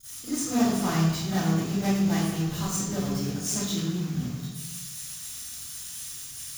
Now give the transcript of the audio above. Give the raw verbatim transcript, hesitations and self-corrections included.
It is gratifying to know that you recognize the impossibility of such a union.